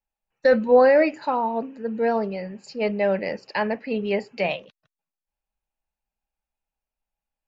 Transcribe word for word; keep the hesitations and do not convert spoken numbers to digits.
The boy recalled the brilliance he had noticed on the previous day.